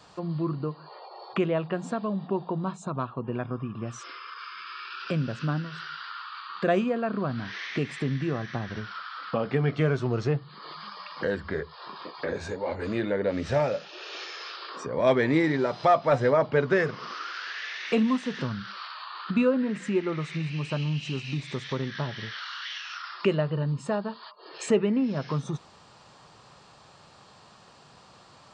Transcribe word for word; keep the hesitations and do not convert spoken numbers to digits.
un burdo que le alcanzaba un poco más abajo de las rodillas. En las manos traía la ruana que extendió al padre. ¿Para qué me quiere su merced? Es que se va a venir la granizada. Se va a venir y la papa se va a perder. El mocetón vio en el cielo los mismos anuncios vistos por el padre, que la granizada se venía con sus